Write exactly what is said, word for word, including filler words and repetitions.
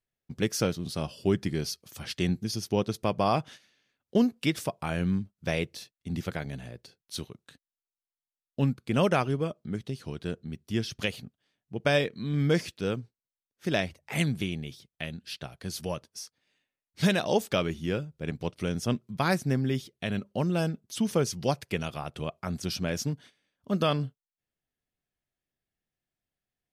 komplexer als unser heutiges Verständnis des Wortes Barbar und geht vor allem weit in die Vergangenheit zurück. Und genau darüber möchte ich heute mit dir sprechen, wobei möchte vielleicht ein wenig ein starkes Wort ist. Meine Aufgabe hier bei den Podfluencern war es nämlich, einen Online-Zufallswortgenerator anzuschmeißen und dann